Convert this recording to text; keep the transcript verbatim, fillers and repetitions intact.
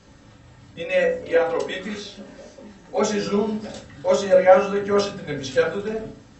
είναι οι άνθρωποι της, όσοι ζουν, όσοι εργάζονται και όσοι την επισκέπτονται.